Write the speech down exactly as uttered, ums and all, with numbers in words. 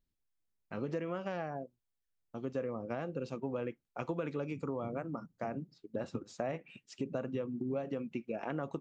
Aku cari makan. Aku cari makan, terus aku balik, aku balik lagi ke ruangan makan, sudah selesai. Sekitar jam dua jam tigaan, aku